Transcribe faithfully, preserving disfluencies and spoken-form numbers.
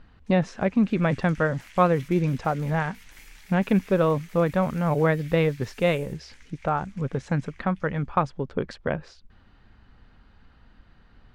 Yes, I can keep my temper. Father's beating taught me that. And I can fiddle, though I don't know where the Bay of Biscay is, he thought, with a sense of comfort impossible to express.